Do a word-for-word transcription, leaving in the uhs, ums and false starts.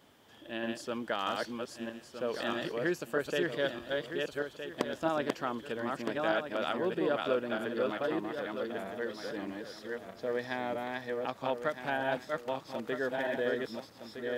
and some gauze. So, and here's the first aid kit, and it's not like a trauma kit or anything like that, but I will be uploading a video of my trauma kit. I'm going to do it very soon. So we have alcohol prep pads, some bigger band-aids.